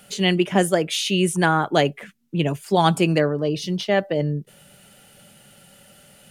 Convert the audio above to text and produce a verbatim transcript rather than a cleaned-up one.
and because like she's not like, you know, flaunting their relationship and